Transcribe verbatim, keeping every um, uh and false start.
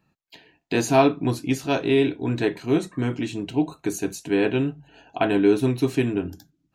Deshalb muss Israel unter größtmöglichen Druck gesetzt werden, eine Lösung zu finden.